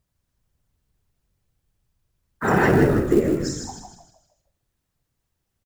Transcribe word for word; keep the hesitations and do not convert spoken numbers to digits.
Ai, meu Deus.